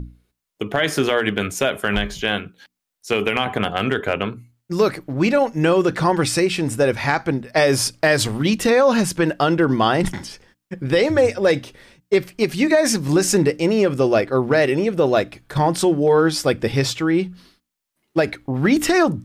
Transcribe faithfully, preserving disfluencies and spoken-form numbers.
The price has already been set for next gen, so they're not going to undercut them. Look, we don't know the conversations that have happened as as retail has been undermined. They may like if if you guys have listened to any of the like or read any of the like console wars, like the history, like retail